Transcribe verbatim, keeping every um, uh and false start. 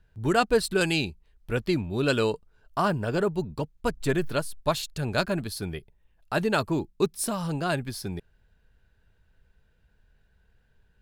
బుడాపెస్ట్లోని ప్రతి మూలలో ఆ నగరపు గొప్ప చరిత్ర స్పష్టంగా కనిపిస్తుంది, అది నాకు ఉత్సాహంగా అనిపిస్తుంది.